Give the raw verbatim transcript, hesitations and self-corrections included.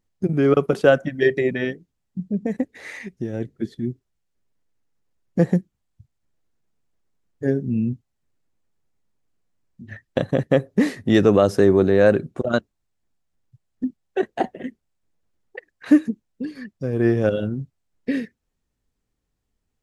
देवा प्रसाद की बेटी ने। यार कुछ भी। हम्म। ये तो बात सही बोले यार पुरान। अरे यार।